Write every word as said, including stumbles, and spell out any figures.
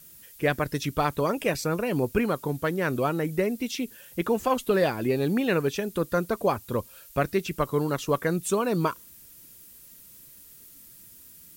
che ha partecipato anche a Sanremo, prima accompagnando Anna Identici e con Fausto Leali, e nel millenovecentottantaquattro partecipa con una sua canzone, Ma